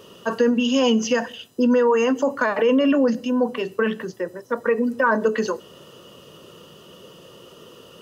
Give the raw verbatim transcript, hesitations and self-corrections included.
en vigencia, y me voy a enfocar en el último, que es por el que usted me está preguntando, que son